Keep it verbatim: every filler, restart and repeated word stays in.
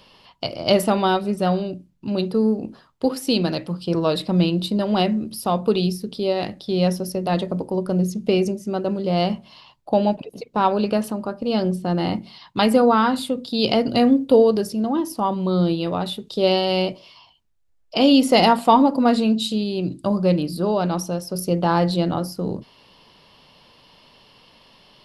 É- Essa é uma visão muito por cima, né? Porque, logicamente, não é só por isso que a, que a sociedade acabou colocando esse peso em cima da mulher como a principal ligação com a criança, né? Mas eu acho que é, é um todo, assim, não é só a mãe, eu acho que é. É isso, é a forma como a gente organizou a nossa sociedade, a nosso,